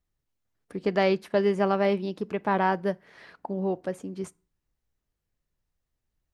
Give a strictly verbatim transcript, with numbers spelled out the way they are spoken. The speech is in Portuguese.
Porque daí, tipo, às vezes ela vai vir aqui preparada com roupa assim de